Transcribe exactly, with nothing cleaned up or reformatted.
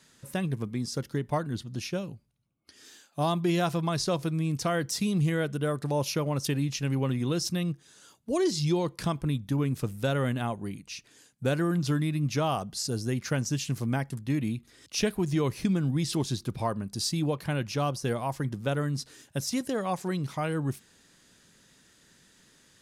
Thank them for being such great partners with the show. On behalf of myself and the entire team here at the Derek Duvall Show, I want to say to each and every one of you listening, what is your company doing for veteran outreach? Veterans are needing jobs as they transition from active duty. Check with your human resources department to see what kind of jobs they are offering to veterans and see if they are offering higher... Ref-